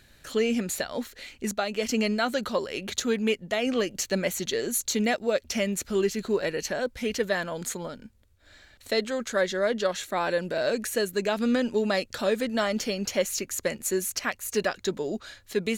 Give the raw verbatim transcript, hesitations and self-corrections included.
clear himself is by getting another colleague to admit they leaked the messages to Network ten's political editor, Peter Van Onselen. Federal Treasurer Josh Frydenberg says the government will make COVID nineteen test expenses tax deductible for business